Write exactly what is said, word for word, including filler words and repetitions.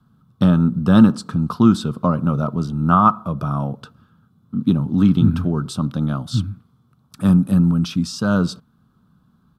And then it's conclusive. All right, no, that was not about, you know, leading mm-hmm. towards something else. Mm-hmm. And and when she says,